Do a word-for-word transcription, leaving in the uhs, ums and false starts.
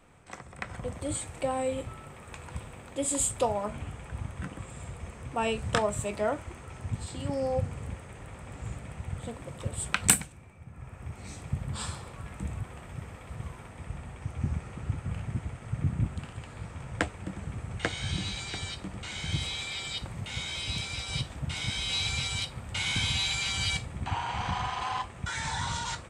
If this guy, this is Thor, my Thor figure. He will think about this.